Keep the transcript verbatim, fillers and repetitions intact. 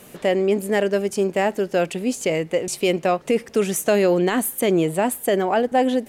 Ten Międzynarodowy Dzień Teatru to oczywiście święto tych, którzy stoją na scenie, za sceną, ale także